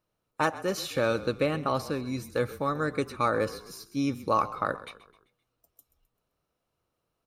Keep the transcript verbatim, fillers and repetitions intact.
At this show, the band also used their former guitarist Steve Lockhart.